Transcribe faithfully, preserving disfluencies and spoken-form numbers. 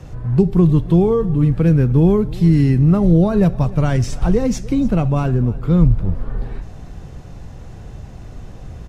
do produtor, do empreendedor que não olha para trás. Aliás, quem trabalha no campo